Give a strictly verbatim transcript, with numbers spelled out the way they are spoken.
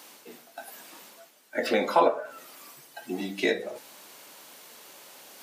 a clean color indicate